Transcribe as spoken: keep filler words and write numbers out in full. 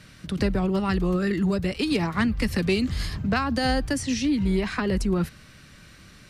تتابع الوضع الوبائي عن كثب بعد تسجيل حالة وفاة